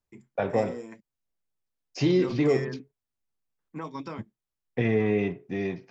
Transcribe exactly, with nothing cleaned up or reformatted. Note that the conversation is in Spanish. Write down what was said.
Tal cual. Eh, sí, digo, que... No, contame. Eh, eh,